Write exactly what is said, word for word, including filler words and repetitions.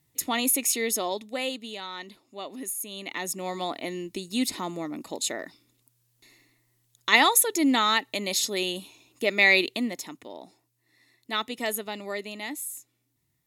twenty-six years old, way beyond what was seen as normal in the Utah Mormon culture. I also did not initially get married in the temple, not because of unworthiness,